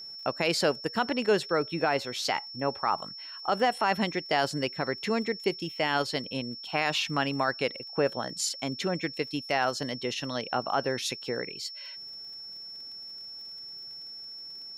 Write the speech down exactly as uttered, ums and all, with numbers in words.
Okay, so if the company goes broke, you guys are set, no problem. Of that five hundred thousand dollars, they covered two hundred fifty thousand dollars in cash money market equivalents and two hundred fifty thousand dollars additionally of other securities.